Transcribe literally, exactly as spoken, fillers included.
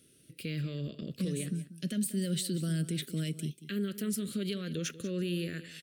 takého okolia. Jasne. A tam si teda už študovala na tej škole aj ty? Áno, tam som chodila do školy a